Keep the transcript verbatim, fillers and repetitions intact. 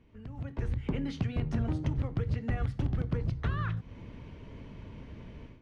Maneuver this industry until I'm stupid rich, and now I'm stupid rich.